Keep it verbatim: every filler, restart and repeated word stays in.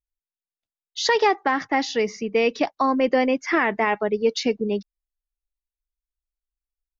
شاید وقتش رسیده که عامدانه‌تر درباره چگونگی